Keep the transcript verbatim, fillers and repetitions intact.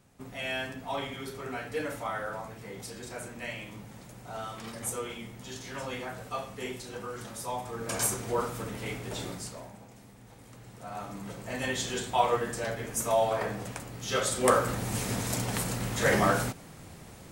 and all you do is put an identifier on the cage. So it just has a name. Um, and so you just generally have to update to the version of software that has support for the cape that you install. Um, and then it should just auto-detect and install and just work. Trademark.